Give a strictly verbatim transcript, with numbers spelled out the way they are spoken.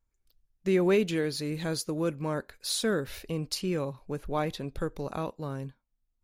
The away jersey has the woodmark "Surf" in teal with white and purple outline.